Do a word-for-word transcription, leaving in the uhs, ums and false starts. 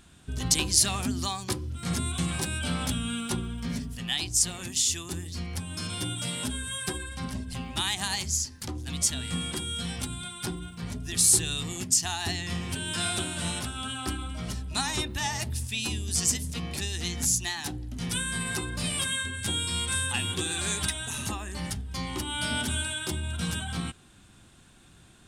The days are long, the nights are short. In my eyes, let me tell you, they're so tired. My back feels as if it could snap. I work